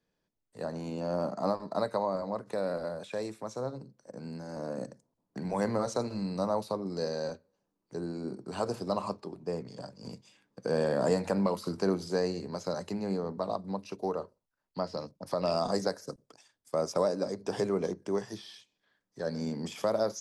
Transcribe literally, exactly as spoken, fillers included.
يعني آه، انا انا كماركه شايف مثلا ان آه، المهم مثلا ان انا اوصل ل- للهدف اللي انا حاطه قدامي يعني. آه، ايا كان بقى وصلت له ازاي، مثلا اكني بلعب ماتش كوره مثلا، فانا عايز اكسب. فسواء لعبت حلو لعبت وحش يعني مش فارقه.